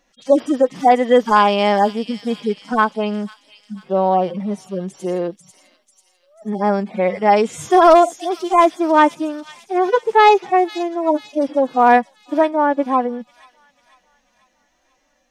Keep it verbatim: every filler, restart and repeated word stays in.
just as excited as I am. As you can see, she's talking joy in his swimsuit in Island Paradise. So, thank you guys for watching, and I hope you guys are enjoying the Let's Play so far, because I know I've been having